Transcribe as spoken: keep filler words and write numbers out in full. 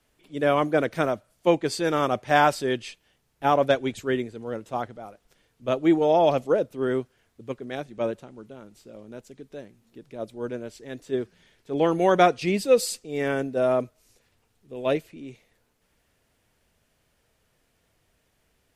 you know, I'm going to kind of focus in on a passage out of that week's readings, and we're going to talk about it. But we will all have read through the book of Matthew by the time we're done. So, and that's a good thing, get God's word in us, and to, to learn more about Jesus and um, the life he